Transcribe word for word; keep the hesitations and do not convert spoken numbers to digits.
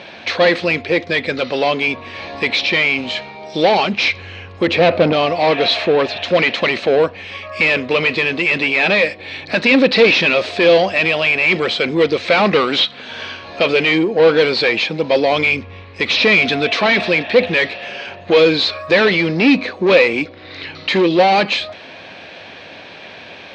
Trifling Picnic and the Belonging Exchange launch, which happened on August fourth, twenty twenty-four in Bloomington, Indiana, at the invitation of Phil and Elaine Amerson, who are the founders of the new organization, the Belonging Exchange. And the Trifling Picnic was their unique way to launch